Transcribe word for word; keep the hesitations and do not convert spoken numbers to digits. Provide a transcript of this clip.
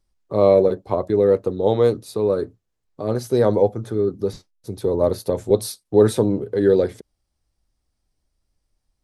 uh like popular at the moment. So like honestly, I'm open to listen to a lot of stuff. What's what are some of your like